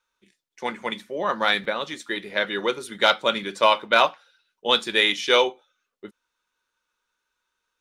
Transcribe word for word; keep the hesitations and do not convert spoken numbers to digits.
twenty twenty-four. I'm Ryan Ballengee. It's great to have you here with us. We've got plenty to talk about on today's show.